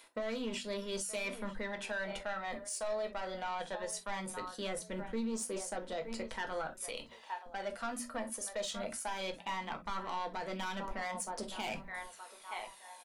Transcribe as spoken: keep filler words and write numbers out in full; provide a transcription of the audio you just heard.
Very usually he is saved from premature interment solely by the knowledge of his friends that he has been previously subject to catalepsy, by the consequent suspicion excited, and, above all, by the non-appearance of decay.